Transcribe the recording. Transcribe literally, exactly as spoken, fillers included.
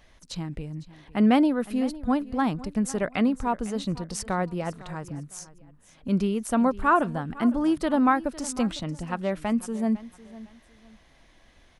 champion, and many refused point-blank to consider any proposition to discard the advertisements. Indeed, some were proud of them, and believed it a mark of distinction to have their fences and